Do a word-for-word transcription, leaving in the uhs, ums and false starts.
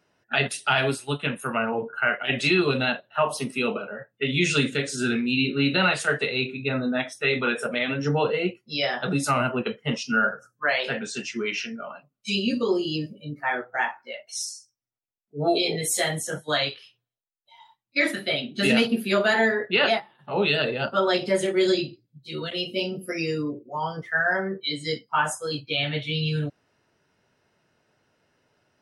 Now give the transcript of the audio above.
I, I was looking for my old car. I do, and that helps me feel better. It usually fixes it immediately. Then I start to ache again the next day, but it's a manageable ache. Yeah. At least I don't have like a pinched nerve right. type of situation going. Do you believe in chiropractics? Whoa. In the sense of like, here's the thing. Does yeah. it make you feel better? Yeah. yeah. Oh, yeah, yeah. But like, does it really do anything for you long term? Is it possibly damaging you?